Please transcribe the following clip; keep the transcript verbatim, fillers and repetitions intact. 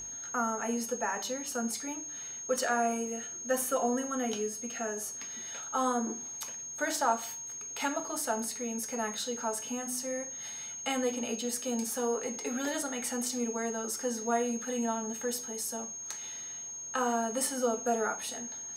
Um, I use the Badger sunscreen, which I, that's the only one I use because, um, first off, chemical sunscreens can actually cause cancer and they can age your skin, so it, it really doesn't make sense to me to wear those because why are you putting it on in the first place? So uh, this is a better option.